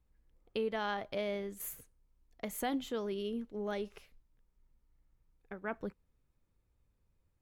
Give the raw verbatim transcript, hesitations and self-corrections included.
Ada is essentially like a replica.